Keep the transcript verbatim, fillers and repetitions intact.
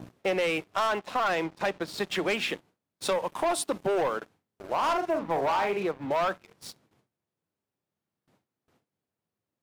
in a on-time type of situation. So across the board, a lot of the variety of markets